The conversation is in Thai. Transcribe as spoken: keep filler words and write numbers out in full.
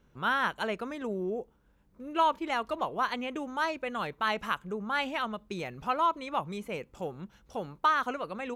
มากอะไรก็ไม่รู้รอบที่แล้วก็บอกว่าอันนี้ดูไหม้ไปหน่อยปลายผักดูไหม้ให้เอามาเปลี่ยนพอรอบนี้บอกมีเศษผมผมป้าเขาหรือเปล่าก็ไม่รู้